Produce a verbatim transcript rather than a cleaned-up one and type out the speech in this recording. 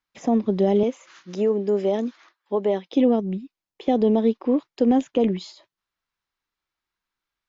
Alexandre de Halès, Guillaume d'Auvergne, Robert Kilwardby, Pierre de Maricourt, Thomas Gallus.